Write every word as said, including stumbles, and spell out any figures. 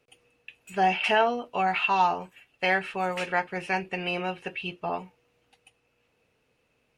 The "hill" or "hall" therefore would represent the name of the people.